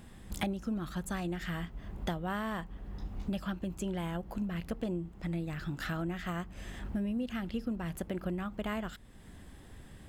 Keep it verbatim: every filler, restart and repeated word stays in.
อันนี้คุณหมอเข้าใจนะคะแต่ว่าในความเป็นจริงแล้วคุณบาสก็เป็นภรรยาของเขานะคะมันไม่มีทางที่คุณบาสจะเป็นคนนอกไปได้หรอก